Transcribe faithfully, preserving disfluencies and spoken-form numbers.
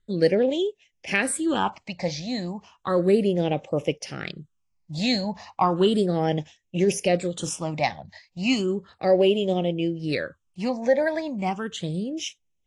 literally pass you up because you are waiting on a perfect time. You are waiting on your schedule to slow down. You are waiting on a new year. You'll literally never change